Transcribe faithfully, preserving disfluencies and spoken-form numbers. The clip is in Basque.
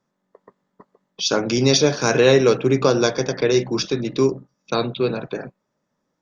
Sanginesek jarrerari loturiko aldaketak ere ikusten ditu zantzuen artean.